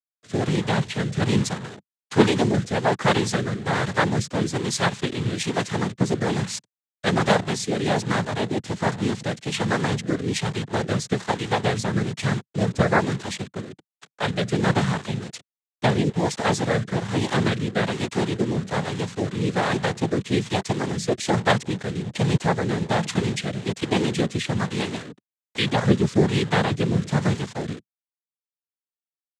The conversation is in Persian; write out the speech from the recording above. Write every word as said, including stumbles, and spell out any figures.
فوری در کمترین زمان. تولید محتوا کاری زمانبر و مستلزم صرف انرژی و تمرکز بالا است. اما در بسیاری از موارد اتفاق می‌افتد که شما مجبور می‌شوید با دست خالی و در زمان کم محتوا منتشر کنید. البته نه به هر قیمت. در این پست از راهکارهای عملی برای تولید محتوای فوری و البته با کیفیت مناسب صحبت می‌کنیم که می‌توانند در چنین شرایطی به نجات شما بیایند. ایده‌های فوری برای محتوای فوری.